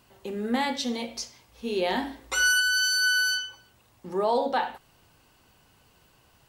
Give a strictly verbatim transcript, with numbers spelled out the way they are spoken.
Imagine it here, roll back,